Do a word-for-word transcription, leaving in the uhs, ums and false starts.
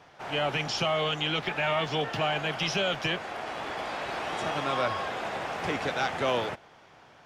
Yeah, I think so, and you look at their overall play and they've deserved it. Let's have another peek at that goal.